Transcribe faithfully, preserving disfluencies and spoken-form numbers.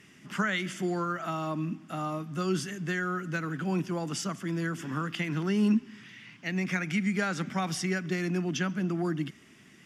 Pray for um, uh, those there that are going through all the suffering there from Hurricane Helene, and then kind of give you guys a prophecy update, and then we'll jump into the Word together.